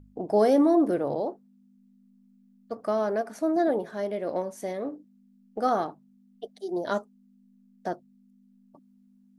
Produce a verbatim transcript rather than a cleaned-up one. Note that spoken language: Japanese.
五右衛門風呂とか、なんかそんなのに入れる温泉が駅にあった